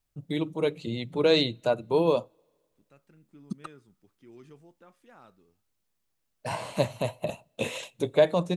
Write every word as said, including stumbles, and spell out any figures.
Tranquilo por aqui. E por aí, tá de boa? Tu tá tranquilo mesmo? Porque hoje eu voltei afiado. Tu quer continuar?